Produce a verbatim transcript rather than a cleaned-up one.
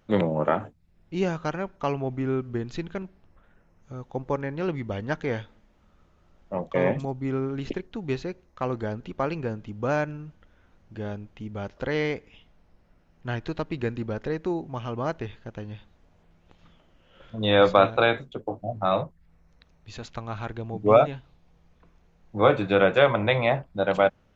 Lebih murah. Iya, karena kalau mobil bensin kan eh, komponennya lebih banyak ya. Kalau Oke. mobil listrik tuh biasanya kalau ganti paling ganti ban, ganti baterai. Nah, itu tapi ganti baterai itu mahal banget ya katanya. Ya, Bisa baterai itu cukup mahal. bisa setengah harga Gua, mobilnya. gua jujur aja mending ya daripada.